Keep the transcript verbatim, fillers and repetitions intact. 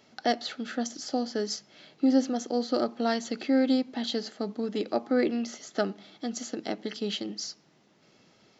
apps from trusted sources. Users must also apply security patches for both the operating system and system applications.